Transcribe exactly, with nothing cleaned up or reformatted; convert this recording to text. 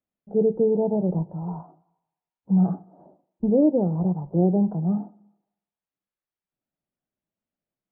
セキュリティレベルだと、まあ、じゅうびょうあれば十分かな。